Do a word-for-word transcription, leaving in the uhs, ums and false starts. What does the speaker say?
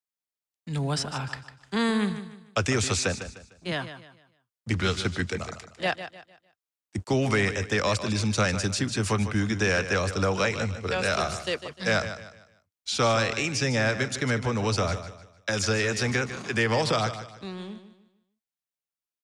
Noahs ark. Mm. Og det er jo så sandt. Ja. Vi bliver til at bygge den ark. Ja. Det gode ved, at det er os, der ligesom tager initiativ til at få den bygget, det er, at det er os, der laver reglerne på den der ark. Ja. Så en ting er, hvem skal med på Noahs ark? Altså, jeg tænker, det er vores ark. Mm.